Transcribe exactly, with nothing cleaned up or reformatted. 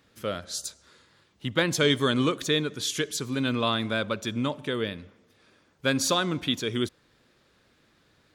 first. He bent over and looked in at the strips of linen lying there, but did not go in. Then Simon Peter, who was